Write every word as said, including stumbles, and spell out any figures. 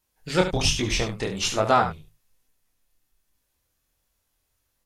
że puścił się tymi śladami.